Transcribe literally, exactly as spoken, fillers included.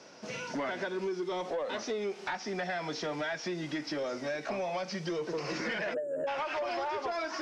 Right. I got the music off. Right. I seen you. I seen the Hammer Show, man. I seen you get yours, man. Come on, why don't you do it for me? I'm going, what you trying to say?